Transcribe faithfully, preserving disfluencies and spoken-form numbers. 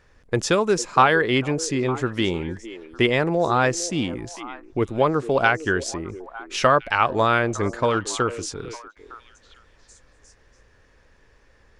Until this higher agency intervenes, the animal eye sees, with wonderful accuracy, sharp outlines and colored surfaces.